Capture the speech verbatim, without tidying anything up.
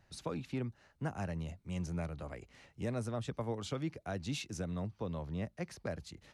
swoich firm na arenie międzynarodowej. Ja nazywam się Paweł Olszowik, a dziś ze mną ponownie eksperci.